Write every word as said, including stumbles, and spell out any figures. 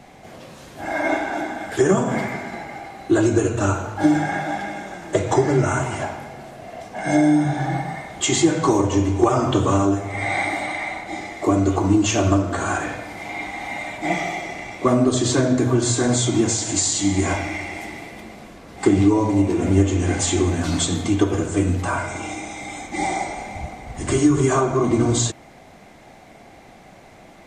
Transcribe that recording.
Però la libertà è come l'aria. Ci si accorge di quanto vale quando comincia a mancare, quando si sente quel senso di asfissia che gli uomini della mia generazione hanno sentito per vent'anni e che io vi auguro di non sentire.